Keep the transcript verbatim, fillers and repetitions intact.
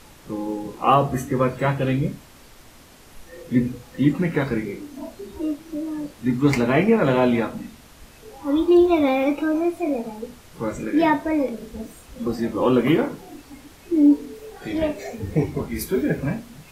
तो आप इसके बाद क्या करेंगे? लिप लिप में क्या करेंगे? लिप ग्लॉस लगाएंगे ना? लगा लिया आपने? अभी नहीं लगाया, थोड़ा सा लगाइए। थोड़ा सा लगाइए। यहाँ पर लगेगा। बस ये और लगेगा? ठीक है। इस पे भी रखना है।